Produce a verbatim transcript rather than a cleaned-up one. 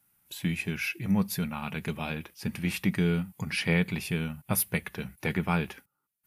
Psychisch-emotionale Gewalt sind wichtige und schädliche Aspekte der Gewalt.